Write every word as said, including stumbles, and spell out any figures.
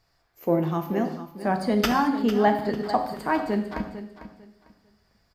Four and a half mil. So I turned around, he left at the top to tighten.